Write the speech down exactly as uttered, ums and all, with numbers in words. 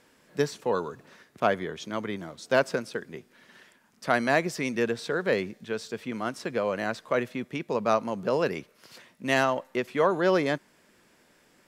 This forward, five years. Nobody knows. That's uncertainty. Time Magazine did a survey just a few months ago and asked quite a few people about mobility. Now, if you're really interested